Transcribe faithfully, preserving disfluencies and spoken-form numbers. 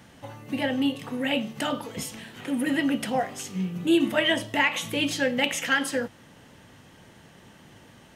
We gotta meet Greg Douglas, the rhythm guitarist. Mm. He invited us backstage to their next concert.